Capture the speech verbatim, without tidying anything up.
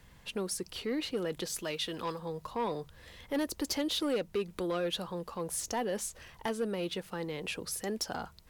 national security legislation on Hong Kong, and it's potentially a big blow to Hong Kong's status as a major financial centre.